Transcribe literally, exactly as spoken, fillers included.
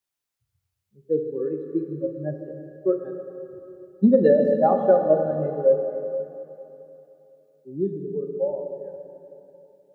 With this word, he's speaking of message, short message. Even this, thou shalt love thy neighbor as thyself. He uses the word law there.